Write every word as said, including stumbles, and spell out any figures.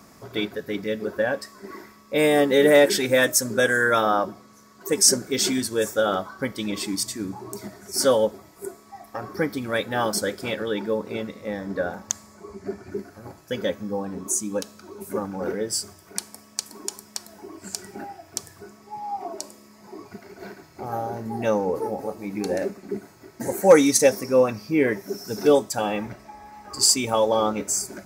update that they did with that. And it actually had some better, uh, fixed some issues with uh, printing issues too. So I'm printing right now, so I can't really go in and, uh, I don't think I can go in and see what firmware is. Uh, no, it won't let me do that. Before, you used to have to go in here, the build time, to see how long it's